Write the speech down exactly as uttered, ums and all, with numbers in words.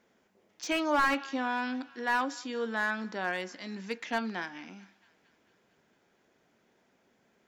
Cheng Lai-kyung, Lau Siu Lang Doris, and Vikram Nair.